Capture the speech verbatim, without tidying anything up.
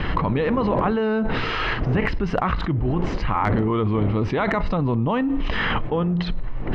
kommen. Ja, immer so alle sechs bis acht Geburtstage oder so etwas. Ja, gab es dann so einen neuen und